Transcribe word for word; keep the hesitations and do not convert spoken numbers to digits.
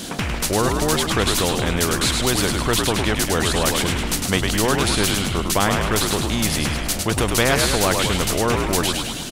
Auriforce Crystal and their exquisite crystal giftware selection make your decision for fine crystal easy with a vast selection of Auriforce